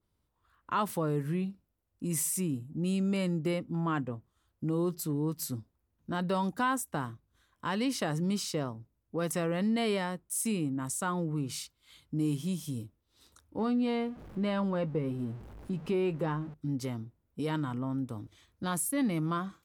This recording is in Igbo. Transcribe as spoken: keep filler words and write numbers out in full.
afọ iri isii n'ime nde mmadụ n'otu otu. Na Doncaster, Alicia Mitchell wetara nne ya tii na sanwichi n'ehihie, onye na-enwebeghị ike ịga njem ya na London. Na sinima